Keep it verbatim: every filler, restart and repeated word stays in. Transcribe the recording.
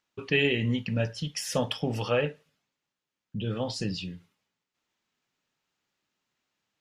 Beauté énigmatique s'entr'ouvrait devant ses yeux.